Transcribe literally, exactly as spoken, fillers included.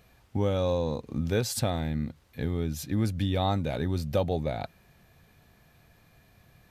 Well, this time it was it was beyond that. It was double that.